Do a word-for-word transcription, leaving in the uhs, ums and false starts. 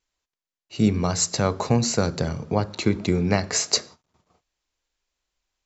He must consider what to do next.